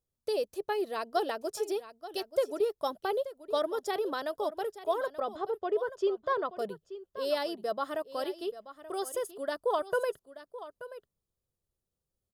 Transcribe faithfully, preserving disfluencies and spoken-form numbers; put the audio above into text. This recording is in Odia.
ମତେ ଏଥିପାଇଁ ରାଗ ଲାଗୁଛି ଯେ କେତେଗୁଡ଼ିଏ କମ୍ପାନୀ କର୍ମଚାରୀମାନଙ୍କ ଉପରେ କ'ଣ ପ୍ରଭାବ ପଡ଼ିବ ଚିନ୍ତା ନକରି ଏ ଆଇ ବ୍ୟବହାର କରିକି ପ୍ରୋସେସ୍‌ଗୁଡ଼ାକୁ ଅଟୋମେଟ୍